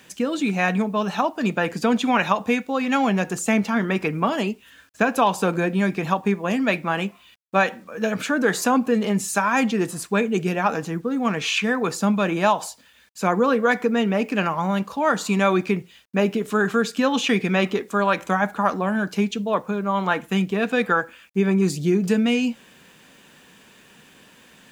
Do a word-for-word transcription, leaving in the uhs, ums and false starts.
skills you had, you won't be able to help anybody, because don't you want to help people, you know, and at the same time you're making money. So that's also good. You know, you can help people and make money. But I'm sure there's something inside you that's just waiting to get out that they really want to share with somebody else. So I really recommend making an online course. You know, we can make it for, for Skillshare. You can make it for like Thrivecart Learn or Teachable, or put it on like Thinkific, or even use Udemy.